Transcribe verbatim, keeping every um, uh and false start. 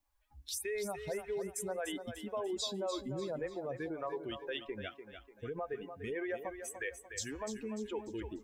規制が廃業につながり行き場を失う犬や猫が出るなどといった意見がこれまでにメールやファックスでじゅうまんけん以上届いています。